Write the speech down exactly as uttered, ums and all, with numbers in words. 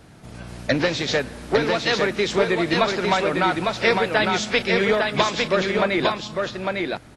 And then she said, well, whatever it is, whether you're the mastermind or not, every time you speak in New York, bombs burst in Manila.